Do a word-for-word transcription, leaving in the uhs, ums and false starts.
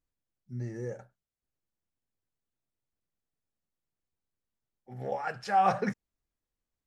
Ni idea. Buah, chaval.